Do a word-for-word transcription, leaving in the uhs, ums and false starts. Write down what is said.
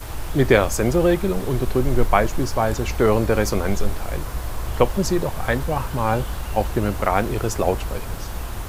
Mit der Sensorregelung unterdrücken wir beispielsweise störende Resonanzanteile. Klopfen Sie doch einfach mal auf die Membran Ihres Lautsprechers.